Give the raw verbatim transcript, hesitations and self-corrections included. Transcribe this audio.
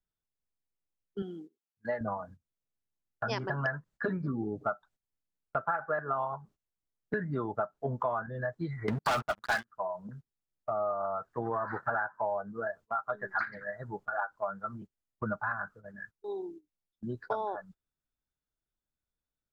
อืมแน่นอนทั้งนี้ทั้งนั้นขึ้นอยู่กับสภาพแวดล้อมขึ้นอยู่กับองค์กรด้วยนะที่เห็นความสำคัญของเอ่อตัวบุคลากรด้วยว่าเขาจะทำยังไงให้บุคลากรเขามีคุณภาพด้วยนะนี่สำคัญ